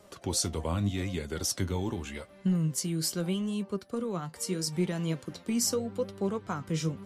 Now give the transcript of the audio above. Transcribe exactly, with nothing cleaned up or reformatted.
posedovanje jedrskega orožja. Nuncij v Sloveniji podporil akcijo zbiranja podpisov v podporo papežu.